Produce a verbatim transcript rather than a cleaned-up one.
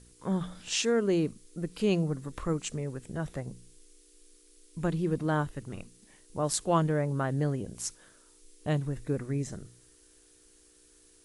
Oh, surely the king would reproach me with nothing, but he would laugh at me while squandering my millions, and with good reason.